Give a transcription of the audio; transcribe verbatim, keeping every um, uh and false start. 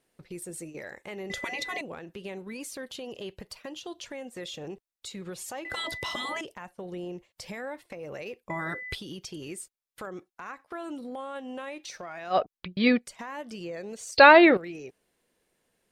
pieces a year, and in twenty twenty-one began researching a potential transition to recycled polyethylene terephthalate, or P E Ts, from acrylonitrile butadiene styrene.